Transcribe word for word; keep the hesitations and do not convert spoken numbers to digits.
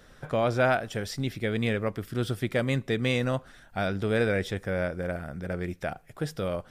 cosa, cioè significa venire proprio filosoficamente meno al dovere della ricerca della, della verità, e questo